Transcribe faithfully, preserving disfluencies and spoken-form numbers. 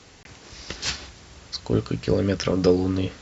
сколько километров до Луны?